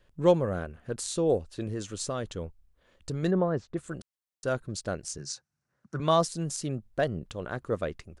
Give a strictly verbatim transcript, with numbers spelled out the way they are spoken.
Romoran had sought in his recital to minimize different circumstances, but Marston seemed bent on aggravating them.